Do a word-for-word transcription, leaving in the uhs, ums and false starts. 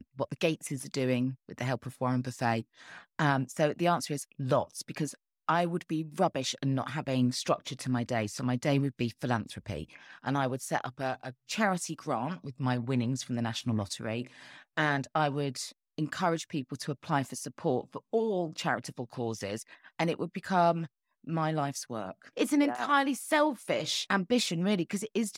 what the Gateses are doing with the help of Warren Buffett. Um, so the answer is lots, because I would be rubbish at not having structure to my day. So my day would be philanthropy. And I would set up a, a charity grant with my winnings from the National Lottery. And I would encourage people to apply for support for all charitable causes. And it would become my life's work. It's an yeah. entirely selfish ambition, really, because it is